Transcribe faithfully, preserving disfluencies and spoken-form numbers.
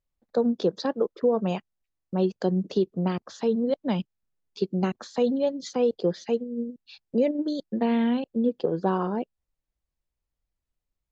Công kiểm soát độ chua mày ạ. Mày cần thịt nạc xay nhuyễn này. Thịt nạc xay nhuyễn, xay kiểu xay nhuyễn mịn ra ấy, như kiểu giò ấy.